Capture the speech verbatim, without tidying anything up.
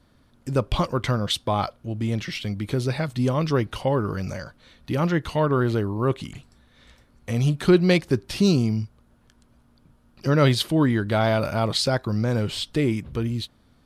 the punt returner spot will be interesting because they have DeAndre Carter in there. DeAndre Carter is a rookie, and he could make the team. Or no, he's a four-year guy out of, out of Sacramento State, but he's